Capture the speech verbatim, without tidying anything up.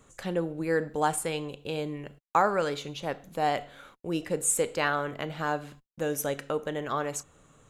kind of weird blessing in our relationship that we could sit down and have those like open and honest